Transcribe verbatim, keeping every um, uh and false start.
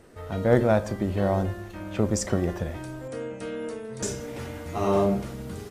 I'm very glad to be here on Showbiz Korea today. Um,